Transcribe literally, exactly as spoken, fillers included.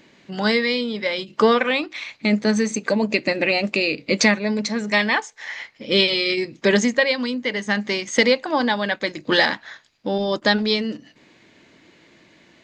mueven y de ahí corren, entonces sí como que tendrían que echarle muchas ganas, eh, pero sí estaría muy interesante, sería como una buena película o también